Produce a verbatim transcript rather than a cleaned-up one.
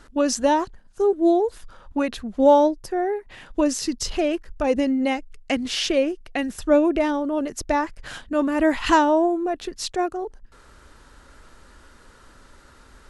Was that the wolf which Walter was to take by the neck and shake and throw down on its back, no matter how much it struggled?